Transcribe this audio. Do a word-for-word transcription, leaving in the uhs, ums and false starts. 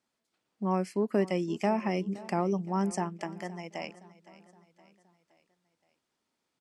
外父佢哋而家喺九龍灣站等緊你哋